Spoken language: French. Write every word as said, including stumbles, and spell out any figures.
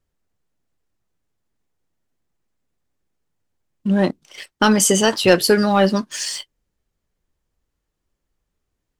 Ouais. Non, mais c'est ça, tu as absolument raison.